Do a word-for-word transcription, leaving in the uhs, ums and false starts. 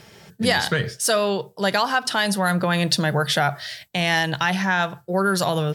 in yeah. the space. So like I'll have times where I'm going into my workshop and I have orders all over